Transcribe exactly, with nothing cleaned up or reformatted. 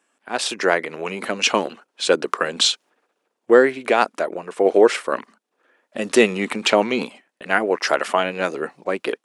"Ask the dragon when he comes home," said the prince, "where he got that wonderful horse from, and then you can tell me, and I will try to find another like it."